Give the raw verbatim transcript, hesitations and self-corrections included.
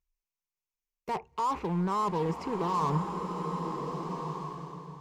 That awful novel is too long.